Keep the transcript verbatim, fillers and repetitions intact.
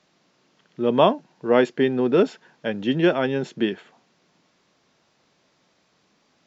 Lemang Rice Pin Noodles and Ginger Onions Beef